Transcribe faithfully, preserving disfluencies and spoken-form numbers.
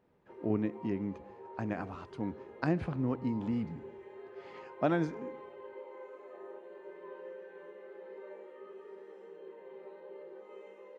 ohne irgendeine Erwartung. Einfach nur ihn lieben. Und dann